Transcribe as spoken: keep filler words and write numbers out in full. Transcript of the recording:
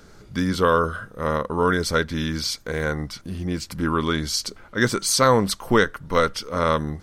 these are uh, erroneous I Ds and he needs to be released. I guess it sounds quick, but um,